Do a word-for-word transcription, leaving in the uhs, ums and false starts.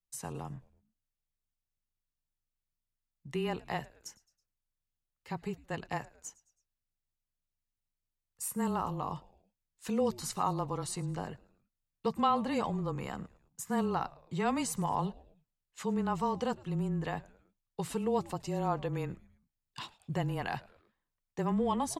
Salam. Del ett. Kapitel ett. Snälla Allah, förlåt oss för alla våra synder. Låt mig aldrig göra om dem igen. Snälla, gör mig smal, få mina vader att bli mindre och förlåt för att jag rörde min... där nere. Det var Mona som